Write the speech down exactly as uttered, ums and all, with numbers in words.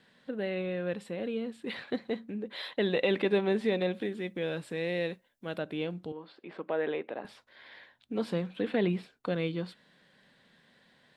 de ver series. El, el que te mencioné al principio de hacer matatiempos y sopa de letras. No sé, soy feliz con ellos.